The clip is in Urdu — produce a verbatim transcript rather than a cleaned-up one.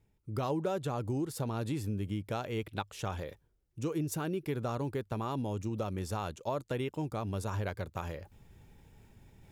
گاؤڈا جاگور سماجی زندگی کا ایک نقشہ ہے جو انسانی کرداروں کے تمام موجودہ مزاج اور طریقوں کا مظاہرہ کرتا ہے۔